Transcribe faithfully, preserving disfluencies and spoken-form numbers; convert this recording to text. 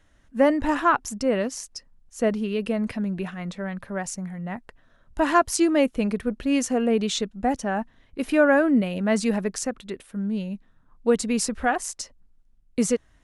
"Then perhaps, dearest," said he, again coming behind her and caressing her neck, "perhaps you may think it would please her ladyship better if your own name, as you have accepted it from me, were to be suppressed? Is it